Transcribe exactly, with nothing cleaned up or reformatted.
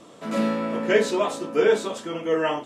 Okay, so that's the verse. That's going to go around